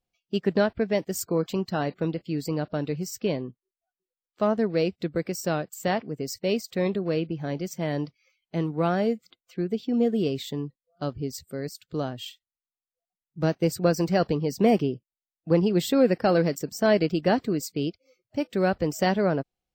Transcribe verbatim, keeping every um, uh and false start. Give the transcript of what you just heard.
He could not prevent the scorching tide from diffusing up under his skin. Father Rafe de Briquessart sat with his face turned away behind his hand, and writhed through the humiliation of his first blush. But this wasn't helping his Maggie. When he was sure the color had subsided, he got to his feet, picked her up, and sat her on a